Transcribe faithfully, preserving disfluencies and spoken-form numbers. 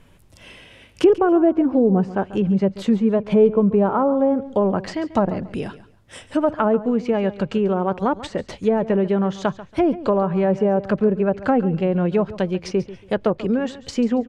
Kilpailuvietin huumassa ihmiset sysivät heikompia alleen ollakseen parempia. He ovat aikuisia, jotka kiilaavat lapset jäätelöjonossa, heikkolahjaisia, jotka pyrkivät kaikin keinoin johtajiksi, ja toki myös sisu